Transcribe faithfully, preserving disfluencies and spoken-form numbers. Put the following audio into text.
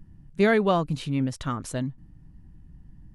Very well, continued Miss Thompson.